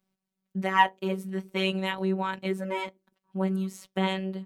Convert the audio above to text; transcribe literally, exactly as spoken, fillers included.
That is the thing that we want, isn't it? When you spend